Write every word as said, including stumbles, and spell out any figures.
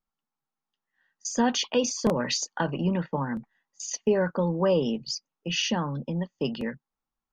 Such a source of uniform spherical waves is shown in the figure.